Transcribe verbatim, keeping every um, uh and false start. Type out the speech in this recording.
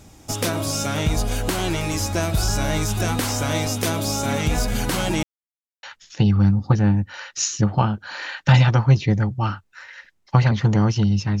Stop signs, running these stop signs, stop signs, stop signs, running。绯闻或者实话，大家都会觉得哇，好想去了解一下。